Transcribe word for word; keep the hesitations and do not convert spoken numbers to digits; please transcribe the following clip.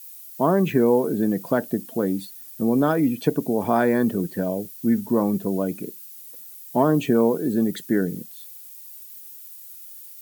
Orange Hill is an eclectic place, and while not your typical high-end hotel, we've grown to like it. Orange Hill is an experience.